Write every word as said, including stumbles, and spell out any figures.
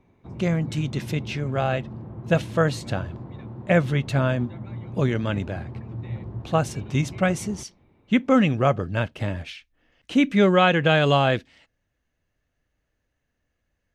Guaranteed to fit your ride the first time, every time, or your money back. Plus, at these prices, you're burning rubber, not cash. Keep your ride or die alive